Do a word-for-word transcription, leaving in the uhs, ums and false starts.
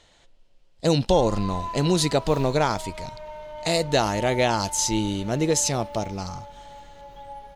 È un porno, è musica pornografica. Eh dai ragazzi, ma di che stiamo a parlare?